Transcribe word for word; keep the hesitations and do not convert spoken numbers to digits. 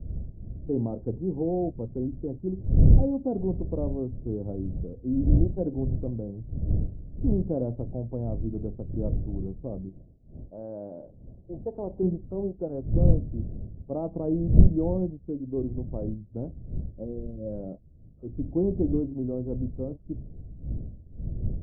tem marca de roupa, tem isso, tem aquilo. Aí eu pergunto pra você, Raíssa, e, e me pergunto também, que me interessa acompanhar a vida dessa criatura, sabe? É, o que é que ela tem de tão interessante para atrair milhões de seguidores no país, né? É, cinquenta e dois milhões de habitantes que